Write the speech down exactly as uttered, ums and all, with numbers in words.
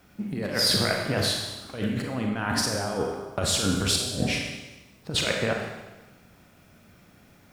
Yeah, that's correct, yes. But you can only max it out a certain percentage. That's right, yeah.